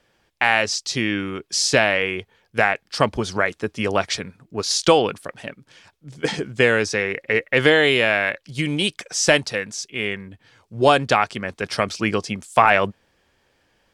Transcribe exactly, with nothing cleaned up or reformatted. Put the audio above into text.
as to say that Trump was right, that the election was stolen from him. There is a, a, a very uh, unique sentence in one document that Trump's legal team filed